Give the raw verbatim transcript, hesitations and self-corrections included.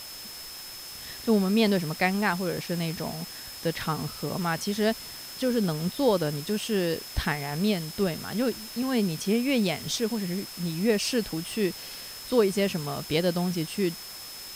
就我们面对什么尴尬或者是那种的场合嘛，其实就是能做的你就是坦然面对嘛，就因为你其实越掩饰或者是你越试图去做一些什么别的东西去